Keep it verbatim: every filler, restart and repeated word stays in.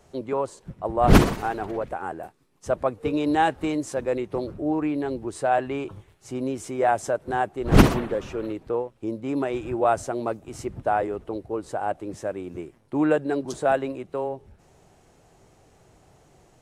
ng Diyos Allah Subhanahu wa Ta'ala. Sa pagtingin natin sa ganitong uri ng gusali, sinisiyasat natin ang pundasyon nito, hindi maiiwasang mag-isip tayo tungkol sa ating sarili. Tulad ng gusaling ito,